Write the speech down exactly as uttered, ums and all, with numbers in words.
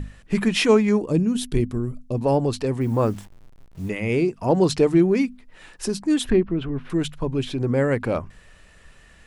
He could show you a newspaper of almost every month, nay, almost every week, since newspapers were first published in America.